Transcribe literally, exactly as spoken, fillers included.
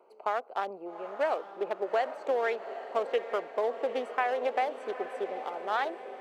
Park on Union Road. We have a web story posted for both of these hiring events. You can see them online.